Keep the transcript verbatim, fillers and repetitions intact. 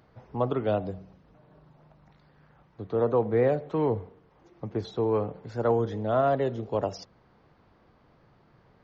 madrugada. doutor Adalberto, uma pessoa extraordinária, de um coração